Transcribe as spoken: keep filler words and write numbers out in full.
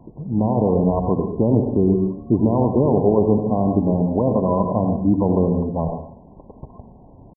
Modern operative dentistry is now available as an on-demand webinar on Viva Learning One.